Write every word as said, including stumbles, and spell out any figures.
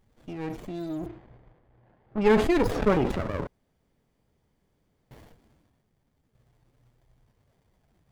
Here to... We are here to support each other.